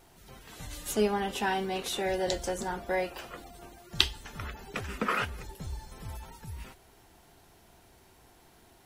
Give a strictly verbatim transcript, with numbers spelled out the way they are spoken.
So you want to try and make sure that it does not break.